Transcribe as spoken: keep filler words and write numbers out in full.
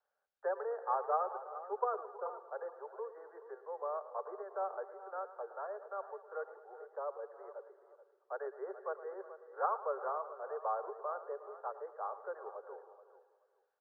તેમણે આઝાદ, છુપા રુસ્તમ અને જુગનુ જેવી ફિલ્મોમાં અભિનેતા અજીતના ખલનાયકના પુત્રની ભૂમિકા ભજવી હતી અને દેશ પરદેશ, રામ બલરામ અને બારૂદમાં તેમની સાથે કામ કર્યું હતું.